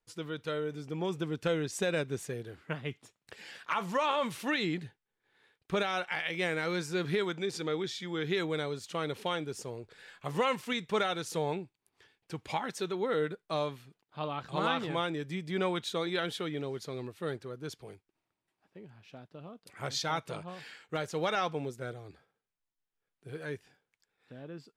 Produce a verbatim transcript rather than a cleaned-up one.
Divrei Torah. There's the most Divrei Torah said at the Seder. Right. Avraham Fried put out, again, I was uh, here with Nissim. I wish you were here when I was trying to find the song. Avraham Fried put out a song to parts of the word of Halach Manya. Do, do you know which song? Yeah, I'm sure you know which song I'm referring to at this point. I think Hashata Hot. Hashata. Right. So what album was that on? The, I, that is